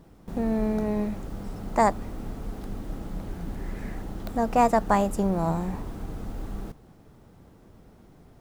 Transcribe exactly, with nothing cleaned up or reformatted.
อืมแต่แล้วแกจะไปจริงเหรอ